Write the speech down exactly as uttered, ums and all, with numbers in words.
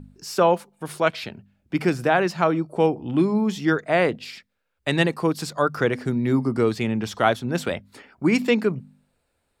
self-reflection, because that is how you, quote, lose your edge. And then it quotes this art critic who knew Gagosian and describes him this way. We think of